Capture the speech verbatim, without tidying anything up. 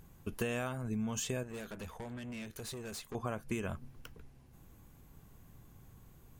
Πρωταία, δημόσια διακατεχόμενη έκταση δασικού χαρακτήρα.